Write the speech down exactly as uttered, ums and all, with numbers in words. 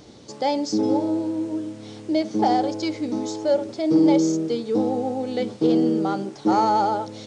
Steinsmol med ferdige hus for til neste jul hin man tar.